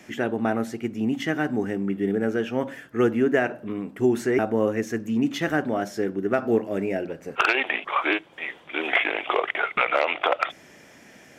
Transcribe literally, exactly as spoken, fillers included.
بیشتر با مناسک دینی چقدر مهم میدونی؟ به نظر شما رادیو در توسعه مباحث دینی چقدر مؤثر بوده و قرآنی البته؟ خیلی خیلی نمیشه انکار کردن. هم